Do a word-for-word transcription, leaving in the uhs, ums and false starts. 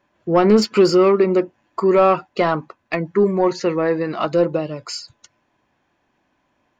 One is preserved in the Curragh camp and two more survive in other barracks.